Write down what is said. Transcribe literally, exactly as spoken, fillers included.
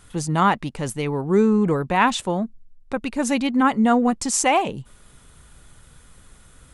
It was not because they were rude or bashful, but because I did not know what to say.